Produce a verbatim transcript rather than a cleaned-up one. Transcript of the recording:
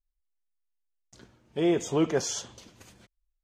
Hey, it's Lucas.